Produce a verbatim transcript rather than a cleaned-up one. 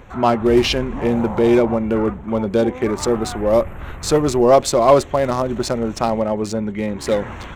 migration in the beta when they were when the dedicated servers were up servers were up so I was playing one hundred percent of the time when I was in the game. So